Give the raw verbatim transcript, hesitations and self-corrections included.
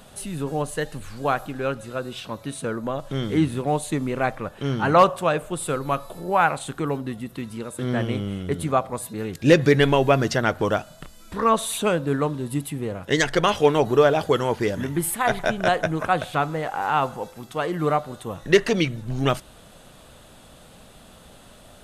S'ils auront cette voix qui leur dira de chanter seulement, mm. et ils auront ce miracle. Mm. Alors toi, il faut seulement croire à ce que l'homme de Dieu te dira cette mm. année et tu vas prospérer. Les prends soin de l'homme de Dieu, tu verras. Le message qu'il n'aura jamais à avoir pour toi, il l'aura pour toi.